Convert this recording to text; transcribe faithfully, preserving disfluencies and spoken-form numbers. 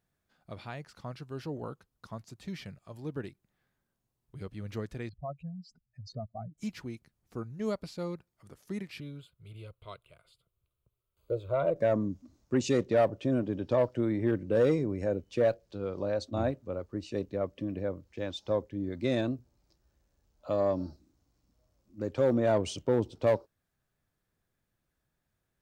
of Hayek's controversial work, Constitution of Liberty. We hope you enjoyed today's podcast and stop by each week for a new episode of the Free to Choose Media Podcast. Professor Hayek, I appreciate the opportunity to talk to you here today. We had a chat uh, last night, but I appreciate the opportunity to have a chance to talk to you again. Um, they told me I was supposed to talk